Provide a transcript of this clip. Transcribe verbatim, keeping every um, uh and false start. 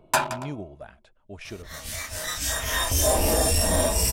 He knew all that, or should have known.